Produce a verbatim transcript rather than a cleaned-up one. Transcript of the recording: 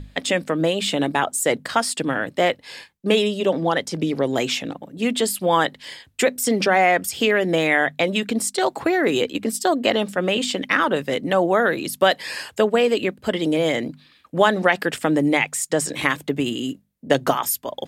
much information about said customer that maybe you don't want it to be relational. You just want drips and drabs here and there, and you can still query it. You can still get information out of it, no worries. But the way that you're putting it in, one record from the next doesn't have to be the gospel.